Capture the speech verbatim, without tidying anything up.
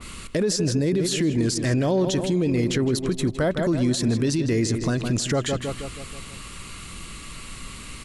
Edison's native shrewdness and knowledge of human nature was put to practical use in the busy days of plant construction.